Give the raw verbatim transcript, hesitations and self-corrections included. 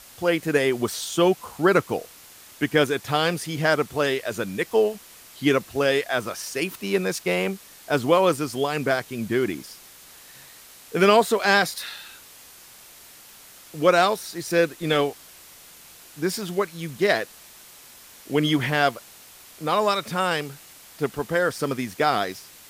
play today was so critical because at times he had to play as a nickel, he had to play as a safety in this game, as well as his linebacking duties. And then also asked, what else? He said, you know, this is what you get when you have not a lot of time to prepare some of these guys